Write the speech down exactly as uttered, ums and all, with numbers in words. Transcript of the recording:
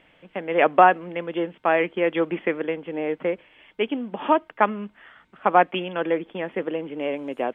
मेरे अब्बा ने मुझे इंस्पायर किया, जो भी सिविल इंजीनियर थे, लेकिन बहुत कम खवातीन और लड़कियां सिविल इंजीनियरिंग में जाती